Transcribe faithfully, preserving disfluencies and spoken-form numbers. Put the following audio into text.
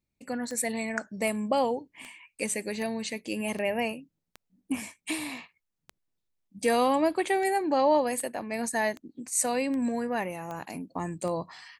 conoces el género Dembow, que se escucha mucho aquí en R D. Yo me escucho mi Dembow a veces también, o sea, soy muy variada en cuanto